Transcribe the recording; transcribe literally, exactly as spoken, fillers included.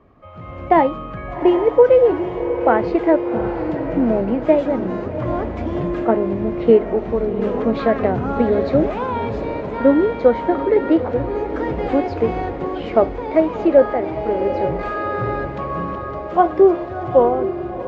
তাই প্রেমে পড়ে গেলে পাশে থাকুন, মনের জায়গা নেই। কারণ মুখের ওপর ওই মুখোশাটা প্রিয়জন। রঙিন চশমা খুলে দেখুন, বুঝবে সবটাই ছিল তার প্রয়োজন। কত পর